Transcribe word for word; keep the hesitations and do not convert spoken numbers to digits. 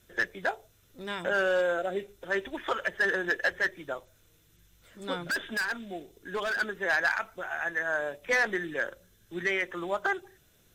الاساتذه نعم آه راهي راهي توصل الاساتذه نعم باش نعموا اللغه الامازيغيه على على كامل ولايات الوطن.